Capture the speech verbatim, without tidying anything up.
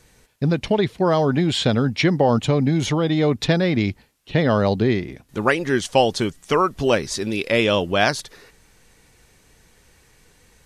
In the twenty-four hour news center, Jim Bartow, News Radio ten eighty K R L D. The Rangers fall to third place in the A L West.